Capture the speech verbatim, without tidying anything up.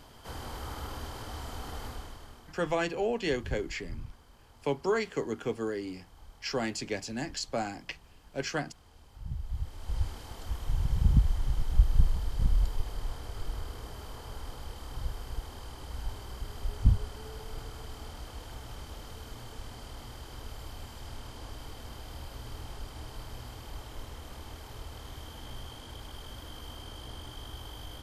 Provide audio coaching for breakup recovery, trying to get an ex back, attract